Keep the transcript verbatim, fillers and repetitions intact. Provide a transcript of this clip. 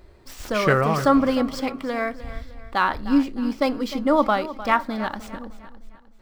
So sure if there's are. somebody in particular that you you think we should know about, definitely let us know.